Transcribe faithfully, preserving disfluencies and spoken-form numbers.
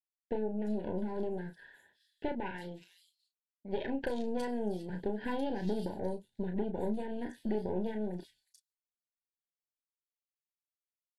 tiêu năng lượng thôi. Nhưng mà cái bài giảm cân nhanh mà tôi thấy là đi bộ, mà đi bộ nhanh á, đi bộ nhanh mà